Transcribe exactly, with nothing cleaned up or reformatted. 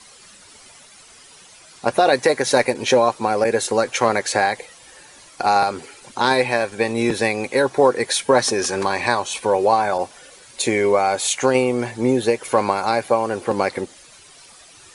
I thought I'd take a second and show off my latest electronics hack. Um, I have been using Airport Expresses in my house for a while to uh, stream music from my iPhone and from my computer